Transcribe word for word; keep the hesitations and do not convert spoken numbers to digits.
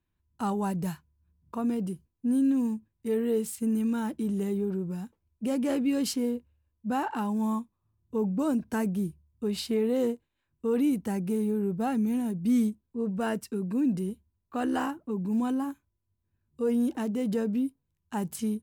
àwàdà kọ́mẹ́dì nínú eré sinimá ilẹ̀ Yorùbá gẹ́gẹ́ bí ó ṣe bá àwọn ògbóǹtagì òṣèré orí-ìtàgé Yorùbá mìíràn bíi Hubert Ògúndé, Kọ́lá Ògúnmọ́lá, Oyin Adéjọbí àti